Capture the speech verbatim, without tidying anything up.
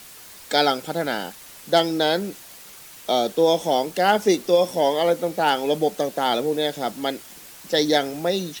กำลังพัฒนาดังนั้นตัวของกราฟิกตัวของอะไรต่างๆระบบต่างๆแล้วพวกนี้ครับมันจะยังไม่